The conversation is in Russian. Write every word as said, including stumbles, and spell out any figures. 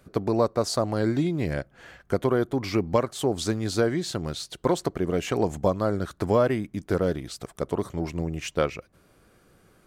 Это была та самая линия, которая тут же борцов за независимость просто превращала в банальных тварей и террористов, которых нужно уничтожать.